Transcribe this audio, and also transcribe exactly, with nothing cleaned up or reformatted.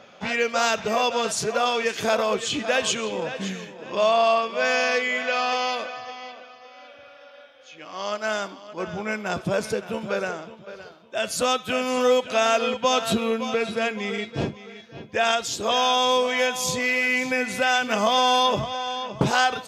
پیرمردها با صدای خراشیده شون وا ویلا جانم قربون نفستون برم دستاتون رو قلباتون بزنید دستهای سین زنها پر